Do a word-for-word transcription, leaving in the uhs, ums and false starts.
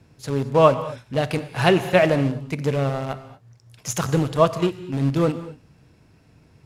تسوي بول، لكن هل فعلا تقدر تستخدمه توتلي من دون